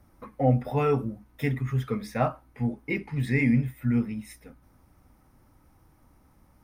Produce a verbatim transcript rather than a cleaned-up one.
empereur ou quelque chose comme ça, pour épouser une fleuriste.